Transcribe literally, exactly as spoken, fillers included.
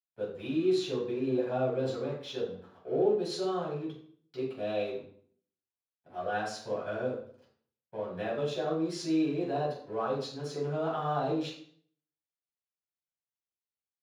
But these shall be her resurrection, all beside decay. Alas for earth, for never shall we see that brightness in her eyes